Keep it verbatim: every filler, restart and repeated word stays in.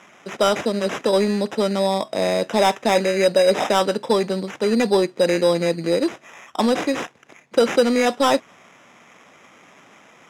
Daha sonra işte oyun motoruna o e, karakterleri ya da eşyaları koyduğumuzda yine boyutlarıyla oynayabiliyoruz. Ama siz tasarımı yaparken